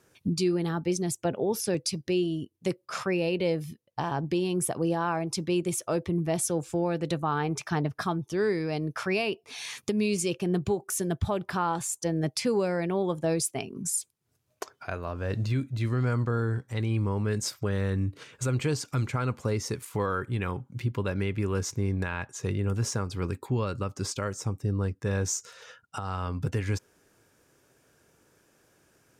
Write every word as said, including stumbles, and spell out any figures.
do in our business, but also to be the creative uh, beings that we are, and to be this open vessel for the divine to kind of come through and create the music and the books and the podcast and the tour and all of those things. I love it. Do you, do you remember any moments when, because I'm just, I'm trying to place it for, you know, people that may be listening that say, you know, this sounds really cool. I'd love to start something like this. Um, but they're just